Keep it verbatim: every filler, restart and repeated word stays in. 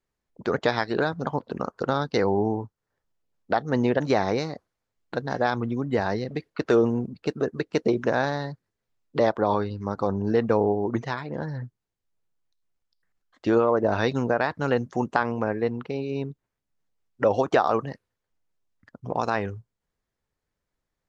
Tụi nó chơi hạt dữ lắm, nó không tụi nó, tụi nó kiểu đánh mình như đánh dài á, đánh ra mình như đánh dài á, biết cái tường cái biết cái team đã đẹp rồi mà còn lên đồ biến thái nữa. Chưa bây giờ thấy con Garage nó lên full tăng mà lên cái đồ hỗ trợ luôn đấy, bỏ tay luôn.